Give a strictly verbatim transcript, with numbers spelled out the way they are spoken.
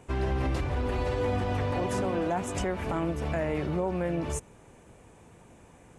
Also last year found a Roman